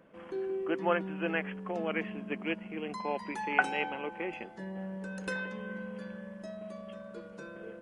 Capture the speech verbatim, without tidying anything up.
Good morning to the next caller. This is the Grid Healing Call. Please say your name and location.